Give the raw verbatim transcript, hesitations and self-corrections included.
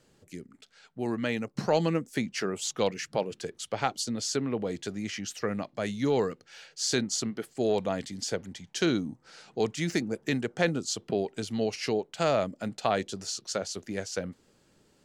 argument will remain a prominent feature of Scottish politics, perhaps in a similar way to the issues thrown up by Europe since and before nineteen seventy-two? Or do you think that independent support is more short-term and tied to the success of the S N P?